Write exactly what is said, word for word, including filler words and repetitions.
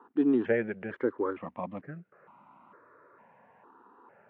Didn't you say the district was Republican?